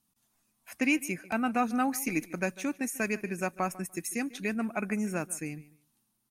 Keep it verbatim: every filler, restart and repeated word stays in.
В-третьих, она должна усилить подотчетность Совета Безопасности всем членам Организации.